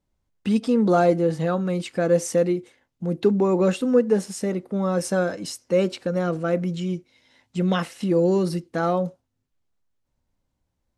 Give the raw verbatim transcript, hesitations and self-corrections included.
Peaky Blinders, realmente, cara, é série muito boa. Eu gosto muito dessa série com essa estética, né? A vibe de, de mafioso e tal.